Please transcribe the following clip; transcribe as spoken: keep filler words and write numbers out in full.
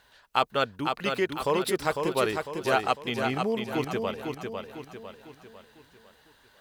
আপনার ডুপ্লিকেট খরচও থাকতে পারে যা আপনি নির্মূল করতে পারেন।